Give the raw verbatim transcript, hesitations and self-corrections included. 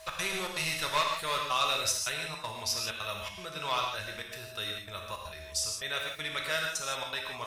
تقييم به تبارك وتعالى نستعين. اللهم صل على محمد وعلى أهل بيته الطيبين الطاهرين المستقيمين في كل مكان. السلام عليكم.